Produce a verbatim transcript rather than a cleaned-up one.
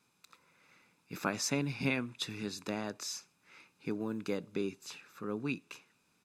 If I sent him to his dad's, he wouldn't get bathed for a week.